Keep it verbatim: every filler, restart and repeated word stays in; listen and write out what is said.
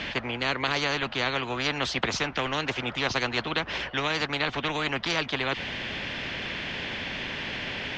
determinar, más allá de lo que haga el gobierno, si presenta o no en definitiva esa candidatura, lo va a determinar el futuro gobierno, que es al que le va a...